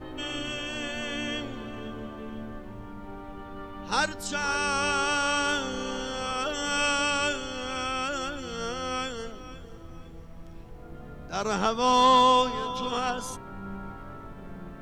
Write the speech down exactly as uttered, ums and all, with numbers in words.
هرچند در هوای تو هست